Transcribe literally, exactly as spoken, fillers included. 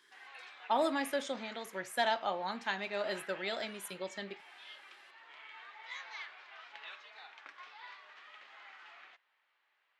All of my social handles were set up a long time ago as The Real Amy Singleton. Because